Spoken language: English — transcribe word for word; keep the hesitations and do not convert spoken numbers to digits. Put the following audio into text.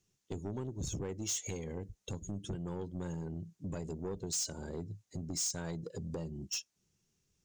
A woman with reddish hair talking to an old man by the waterside and beside a bench.